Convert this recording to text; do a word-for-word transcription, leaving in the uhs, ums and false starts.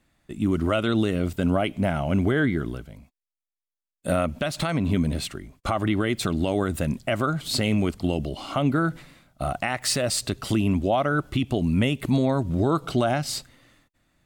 that you would rather live than right now and where you're living. Uh, best time in human history. Poverty rates are lower than ever. Same with global hunger. Uh, access to clean water. People make more, work less.